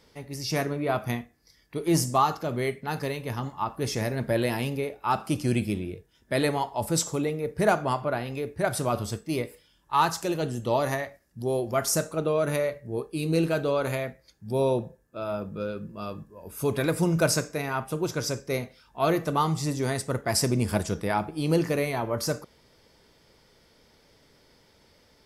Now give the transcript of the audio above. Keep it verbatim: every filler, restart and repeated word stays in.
किसी शहर में भी आप हैं, तो इस बात का वेट ना करें कि हम आपके शहर में पहले आएंगे आपकी क्यूरी के लिए, पहले वहाँ ऑफिस खोलेंगे, फिर आप वहाँ पर आएंगे, फिर आपसे बात हो सकती है। आजकल का जो दौर है वो व्हाट्सएप का दौर है, वो ईमेल का दौर है, वो फो टेलीफोन कर सकते हैं, आप सब कुछ कर सकते हैं, और ये तमाम चीज़ें जो हैं इस पर पैसे भी नहीं खर्च होते। आप ईमेल करें या व्हाट्सएप